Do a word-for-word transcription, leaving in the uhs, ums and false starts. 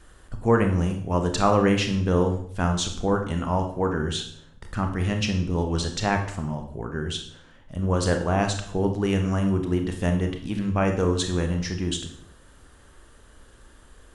Accordingly, while the Toleration Bill found support in all quarters, the Comprehension Bill was attacked from all quarters, and was at last coldly and languidly defended even by those who had introduced it.